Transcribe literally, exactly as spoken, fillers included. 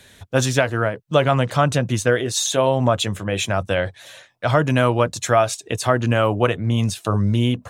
That's exactly right. Like on the content piece, there is so much information out there. It's hard to know what to trust. It's hard to know what it means for me